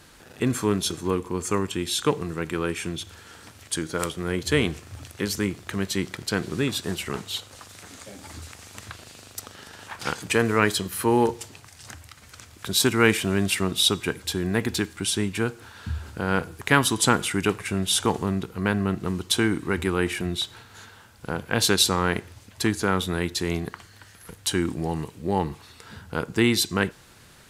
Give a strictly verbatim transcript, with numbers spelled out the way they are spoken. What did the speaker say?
Influence of Local Authority Scotland Regulations two thousand eighteen. Is the committee content with these instruments? Uh, agenda item four, consideration of instruments subject to negative procedure. Uh, the Council Tax Reduction Scotland Amendment Number two Regulations uh, S S I two thousand eighteen dash two eleven. Uh, these make